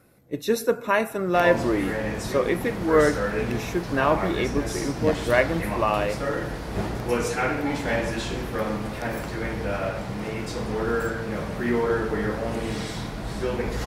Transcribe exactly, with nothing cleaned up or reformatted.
It's just a Python library, so if it worked, you should now be able to import Dragonfly. Was how did we transition from kind of doing the made to order, you know, pre-order where you're only building